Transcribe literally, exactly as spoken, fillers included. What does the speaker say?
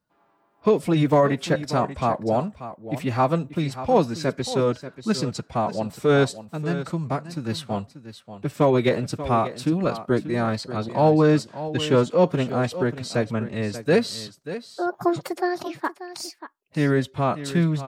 Hopefully you've already Hopefully checked you've already out part checked one. Part one. If you haven't, if please you haven't, pause this episode, pause this episode, listen to part listen one to first, part one and then come back, to this, one. to this one. Before we get into Before part get into two, let's break two, the ice. As the always, ice. always, the show's opening the show's icebreaker opening segment, segment is this. this. Welcome to Daddy Facts. Here is part two.